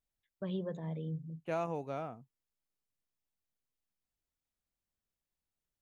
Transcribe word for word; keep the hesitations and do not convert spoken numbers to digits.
वही बता रही हूँ। क्या होगा?